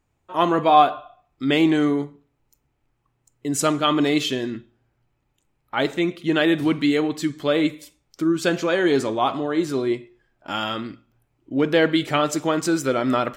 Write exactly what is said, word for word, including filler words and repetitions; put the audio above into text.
Amrabat, Mainoo, in some combination, I think United would be able to play th- through central areas a lot more easily. Um, would there be consequences that I'm not